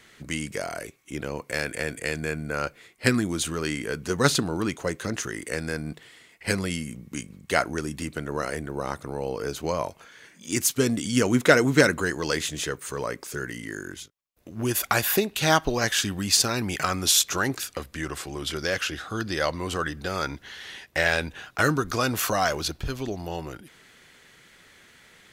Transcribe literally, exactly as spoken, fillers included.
B guy, you know, and and and then uh, Henley was really uh, the rest of them were really quite country, and then Henley got really deep into into rock and roll as well. It's been, you know, we've got we've had a great relationship for like thirty years. With, I think Capitol actually re-signed me on the strength of Beautiful Loser. They actually heard the album; it was already done, and I remember Glenn Frey was a pivotal moment.